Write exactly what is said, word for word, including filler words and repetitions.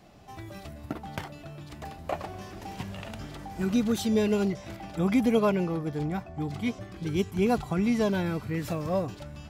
여기 보시면은 여기 들어가는 거거든요. 여기. 근데 얘, 얘가 걸리잖아요. 그래서